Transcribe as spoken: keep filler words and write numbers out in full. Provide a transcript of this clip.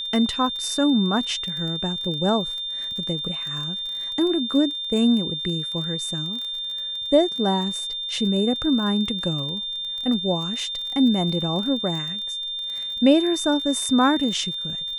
and talked so much to her about the wealth that they would have, and what a good thing it would be for herself, that at last she made up her mind to go, and washed and mended all her rags, made herself as smart as she could,